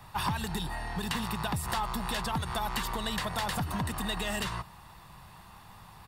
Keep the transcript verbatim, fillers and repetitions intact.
हाल दिल मेरे दिल की दास्तां, तू क्या जानता तुझको नहीं पता जख्म कितने गहरे।